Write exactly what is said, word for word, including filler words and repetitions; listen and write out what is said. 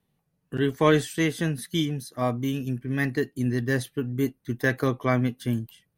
Reforestation schemes are being implemented in the desperate bid to tackle climate change.